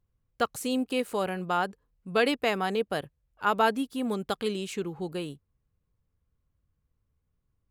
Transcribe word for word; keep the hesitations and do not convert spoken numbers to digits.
تقسیم کے فوراً بعد بڑے پیمانے پر آبادی کی منتقلی شروع ہو گئی۔